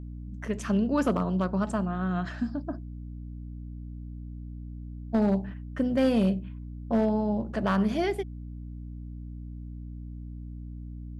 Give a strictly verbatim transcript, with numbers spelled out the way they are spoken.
그 잔고에서 나온다고 하잖아. 어, 근데, 어, 그니까 나는 해외